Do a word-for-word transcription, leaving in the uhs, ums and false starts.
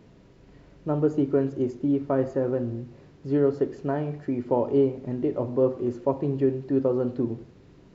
number sequence is T five seven zero six nine three four A and date of birth is fourteen June two thousand two